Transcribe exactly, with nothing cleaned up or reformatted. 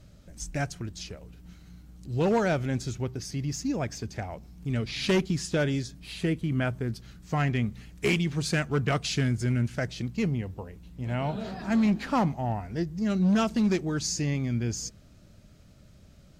That's what it showed. Lower evidence is what the C D C likes to tout. You know, shaky studies, shaky methods, finding eighty percent reductions in infection. Give me a break, you know? I mean, come on. You know, nothing that we're seeing in this